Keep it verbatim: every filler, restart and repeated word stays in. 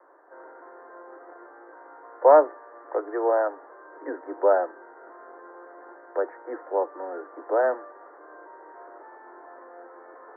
Паз прогреваем и сгибаем. Почти вплотную сгибаем.